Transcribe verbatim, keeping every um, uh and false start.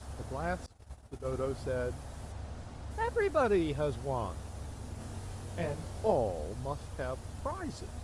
At last, the dodo said, "Everybody has won, and all must have prizes."